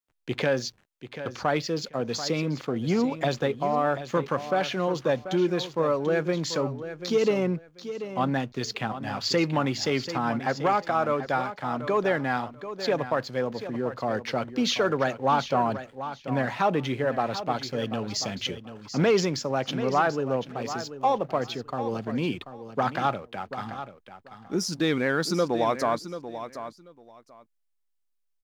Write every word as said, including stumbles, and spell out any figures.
because because the prices are the same for you as they are for professionals that do this for a living. So get in on that discount now. Save money, save time at rock auto dot com. Go there now. See all the parts available for your car or truck. Be sure to write Locked On in there. How did you hear about us box so they know we sent you? Amazing selection, reliably low prices, all the parts your car will ever need. rock auto dot com. This is David Harrison of the Locked On.